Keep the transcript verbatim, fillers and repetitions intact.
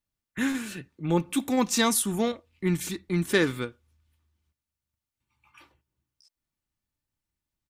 Mon tout contient souvent une, fi- une fève.